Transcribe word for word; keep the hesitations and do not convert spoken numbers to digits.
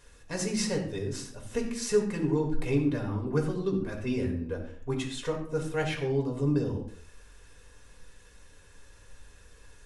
As he said this, a thick silken rope came down with a loop at the end, which struck the threshold of the mill.